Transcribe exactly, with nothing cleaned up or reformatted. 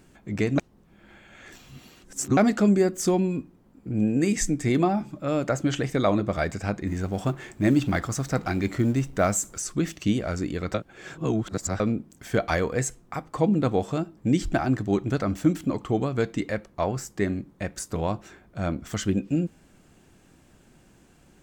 Genau. Damit kommen wir zum nächsten Thema, äh, das mir schlechte Laune bereitet hat in dieser Woche, nämlich Microsoft hat angekündigt, dass SwiftKey, also ihre oh, das, ähm, für iOS ab kommender Woche nicht mehr angeboten wird. Am fünften Oktober wird die App aus dem App Store ähm, verschwinden.